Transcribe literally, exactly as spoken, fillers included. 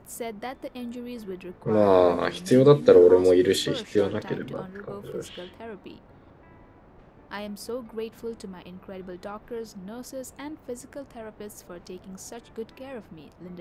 まあ必要だったら俺もいるし、必要なければって感じだし。I am so grateful to my incredible doctors, nurses, and physical therapists for taking such good care of me, Linda